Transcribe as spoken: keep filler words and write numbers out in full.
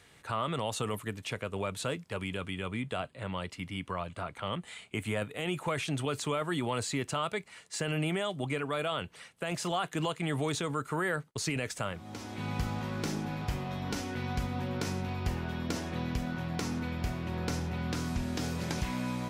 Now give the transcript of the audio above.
com, and also don't forget to check out the website, w w w dot m i t t broad dot com. If you have any questions whatsoever, you want to see a topic, send an email, we'll get it right on. Thanks a lot. Good luck in your voiceover career. We'll see you next time.